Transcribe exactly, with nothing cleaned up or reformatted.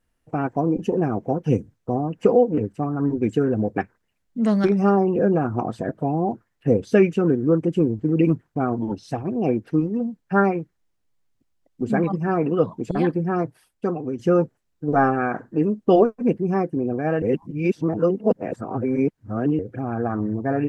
Và có những chỗ nào có thể có chỗ để cho năm mươi người chơi là một này. Vâng ạ. Thứ hai nữa là họ sẽ có thể xây cho mình luôn cái chương trình team building vào buổi sáng ngày thứ hai, buổi sáng ngày thứ hai đúng rồi, buổi sáng ngày thứ hai cho mọi người chơi. Và đến tối ngày thứ hai thì mình làm gala để lớn có thể rõ thì nói như là làm gala